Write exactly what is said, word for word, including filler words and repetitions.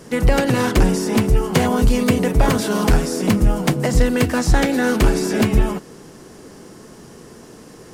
The dollar, I say no. They won't give me the pound, so I say no. They say make a sign now, I say no.